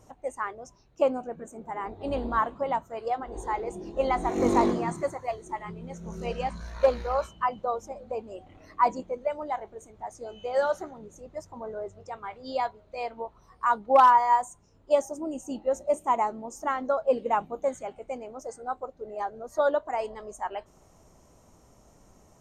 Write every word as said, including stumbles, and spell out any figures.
artesanos que nos representarán en el marco de la Feria de Manizales, en las artesanías que se realizarán en Expoferias del dos al doce de enero. Allí tendremos la representación de doce municipios como lo es Villa María, Viterbo, Aguadas, y estos municipios estarán mostrando el gran potencial que tenemos. Es una oportunidad no solo para dinamizar la economía,